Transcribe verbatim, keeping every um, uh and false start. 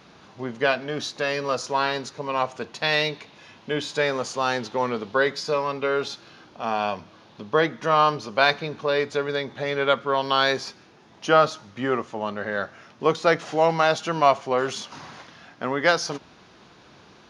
We've got new stainless lines coming off the tank, new stainless lines going to the brake cylinders, um, the brake drums, the backing plates, everything painted up real nice. Just beautiful under here. Looks like Flowmaster mufflers. And we got some